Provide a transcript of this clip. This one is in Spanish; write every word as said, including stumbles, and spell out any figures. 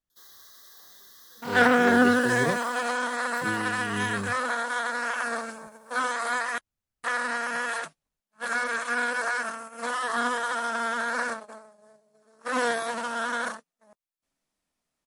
por el disco duro.